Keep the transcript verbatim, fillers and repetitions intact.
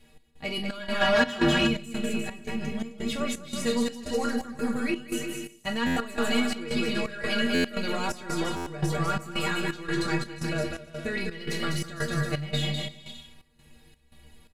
I did not have lunch with me, and somebody, I didn't like the choice. She said, well, just order Uber Eats. And that's how I got into it. You can order anything from the roster of local restaurants, and the average order time is about thirty minutes from start to finish.